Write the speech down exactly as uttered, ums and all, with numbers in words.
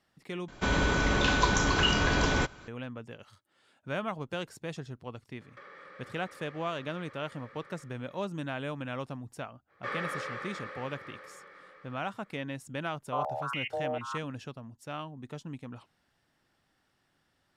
כאילו, היו להם בדרך. והיום אנחנו בפרק ספיישל של פרודקטיבי. בתחילת פברואר הגענו להתארח עם הפודקאסט במעוז מנהלי ומנהלות המוצר, הכנס השנתי של פרודקט איקס. במהלך הכנס, בין ההרצאות תפסנו אתכם, אנשי ונשות המוצר, וביקשנו מכם לח...